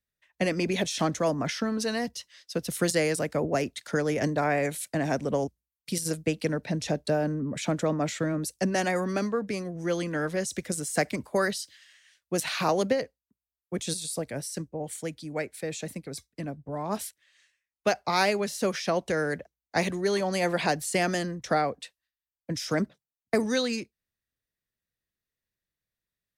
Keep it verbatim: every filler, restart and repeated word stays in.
and it maybe had chanterelle mushrooms in it. So it's a frisée is like a white curly endive, and it had little pieces of bacon or pancetta and chanterelle mushrooms. And then I remember being really nervous because the second course was halibut, which is just like a simple flaky white fish. I think it was in a broth. But I was so sheltered. I had really only ever had salmon, trout, and shrimp. I really